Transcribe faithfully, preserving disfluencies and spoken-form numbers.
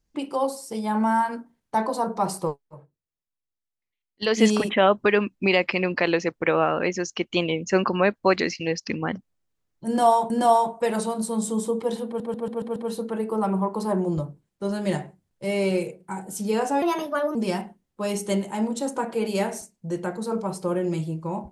Típicos se llaman tacos al pastor. Los he Y escuchado, pero mira que nunca los he probado. Esos que tienen, son como de pollo, si no estoy mal. no, no, pero son son su- súper, súper, súper, súper, súper, súper ricos, la mejor cosa del mundo. Entonces, mira, eh, ah, si llegas a ver a México algún día, pues ten- hay muchas taquerías de tacos al pastor en México.